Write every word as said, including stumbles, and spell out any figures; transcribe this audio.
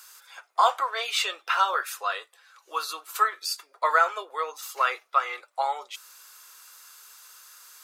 Operation Power Flight was the first around-the-world flight by an all